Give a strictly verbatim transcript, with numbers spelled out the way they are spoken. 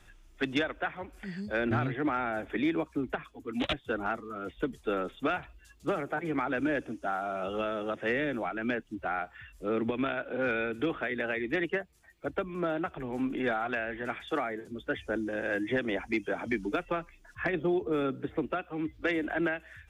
في الديار بتاعهم. نهار الجمعه في الليل وقت التحقوا بالمؤسسه نهار السبت الصباح ظهرت عليهم علامات نتاع غثيان وعلامات نتاع ربما دوخه الى غير ذلك، فتم نقلهم على جناح السرعه الى المستشفى الجامعي حبيب حبيب بوقطه، حيث باستنطاقهم تبين ان